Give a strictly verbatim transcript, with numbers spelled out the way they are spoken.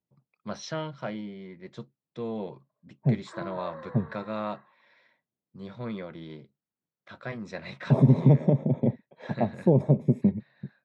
ま、上海でちょっとびっはい。くりしたのは、物はい。価が日本より高いんじゃないかっていう。あ、そうなんですね。